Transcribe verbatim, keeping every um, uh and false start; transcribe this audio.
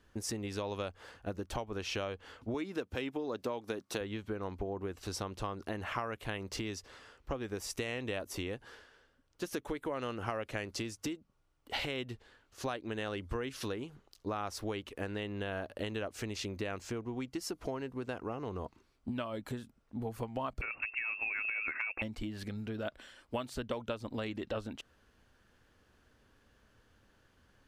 And Cindy Zolliver at the top of the show. We the People, a dog that uh, you've been on board with for some time, and Hurricane Tiz, probably the standouts here. Just a quick one on Hurricane Tiz. Did head Flake Manelli briefly last week and then uh, ended up finishing downfield. Were we disappointed with that run or not? No, because, well, from my perspective, and Tiz is going to do that. Once the dog doesn't lead, it doesn't...